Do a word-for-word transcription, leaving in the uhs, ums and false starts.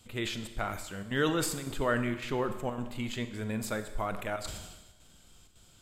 Communications pastor, and you're listening to our new short-form teachings and insights podcast